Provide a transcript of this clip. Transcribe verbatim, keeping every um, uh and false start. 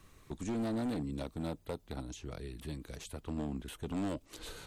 ろくじゅうななねんに亡くなったって話は前回したと思うんですけども、